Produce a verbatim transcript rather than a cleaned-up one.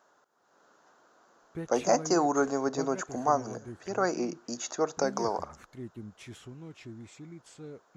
Поднятие уровня в одиночку манга. Первая и четвертая глава. В третьем часу ночи веселиться